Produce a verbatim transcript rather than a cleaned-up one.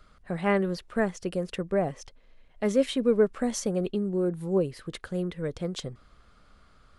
Her hand was pressed against her breast, as if she were repressing an inward voice which claimed her attention.